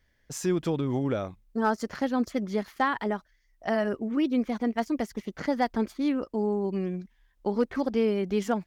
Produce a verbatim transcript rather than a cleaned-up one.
C'est autour de vous, là. Non, c'est très gentil de dire ça. Alors, euh, oui, d'une certaine façon, parce que je suis très attentive au, au retour des, des gens.